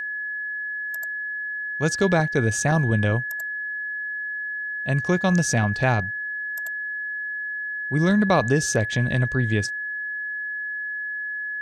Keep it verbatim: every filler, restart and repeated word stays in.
Let's go back to the sound window and click on the sound tab. We learned about this section in a previous